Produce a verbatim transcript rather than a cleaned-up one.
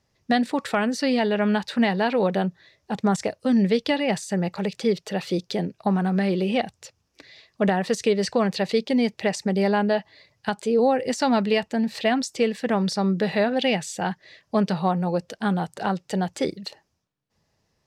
Men fortfarande så gäller de nationella råden att man ska undvika resor med kollektivtrafiken om man har möjlighet. Och därför skriver Skånetrafiken i ett pressmeddelande att i år är sommarbiljetten främst till för de som behöver resa och inte har något annat alternativ.